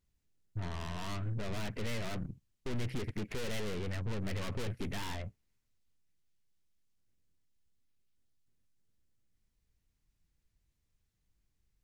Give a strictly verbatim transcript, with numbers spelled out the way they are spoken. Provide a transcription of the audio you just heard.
อ๋อแบบว่าจะได้แบบว่าพูดในทีสปีกเกอร์ได้เลยใช่ไหมพูดหมายถึงว่าพูดอังกฤษได้